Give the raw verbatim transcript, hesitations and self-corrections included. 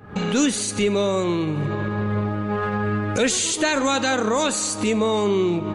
دوستیمون اشتر و در راستیمون